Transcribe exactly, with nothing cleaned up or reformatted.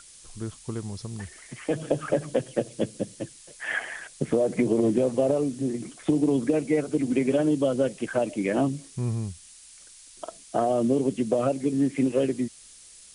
خدای خپل موسم دی سواد کې روزګار بهرحال څوک روزګار کې هغه د ګراني بازار کې خار کې ګرام ا نور چې بهر ګرځي سینغاړي